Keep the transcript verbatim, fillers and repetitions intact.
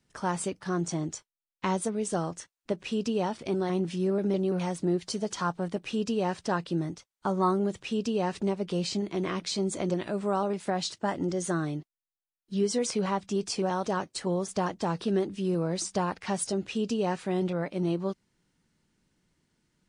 Classic content. As a result, the P D F inline viewer menu has moved to the top of the P D F document, along with P D F navigation and actions and an overall refreshed button design. Users who have d two l dot tools dot document viewers dot custom P D F renderer enabled